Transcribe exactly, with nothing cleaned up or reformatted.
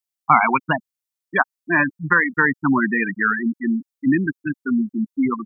All right, what's that? Yeah, man, it's very, very similar data here. In, in, in, in the system, you can see over